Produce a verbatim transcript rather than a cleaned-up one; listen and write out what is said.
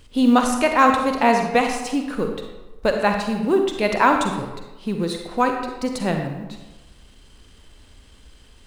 He must get out of it as best he could, but that he would get out of it, he was quite determined.